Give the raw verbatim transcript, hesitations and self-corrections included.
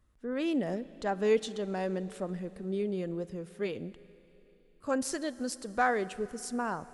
Verena, diverted a moment from her communion with her friend, considered Mister Burrage with a smile.